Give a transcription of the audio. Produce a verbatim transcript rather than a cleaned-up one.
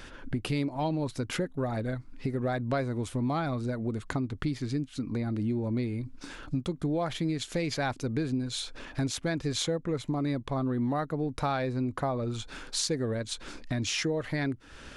became almost a trick rider. He could ride bicycles for miles that would have come to pieces instantly under you or me, and took to washing his face after business, and spent his surplus money upon remarkable ties and collars, cigarettes, and shorthand